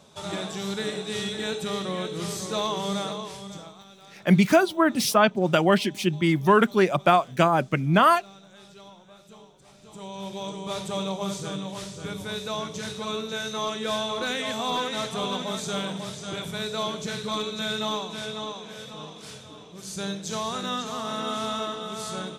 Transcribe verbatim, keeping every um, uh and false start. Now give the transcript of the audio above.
And because we're discipled that worship should be vertically about God, but not